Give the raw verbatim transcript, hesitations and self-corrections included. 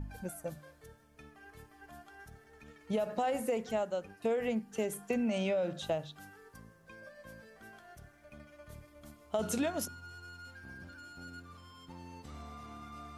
mısın? Yapay zekada Turing testi neyi ölçer? Hatırlıyor musun?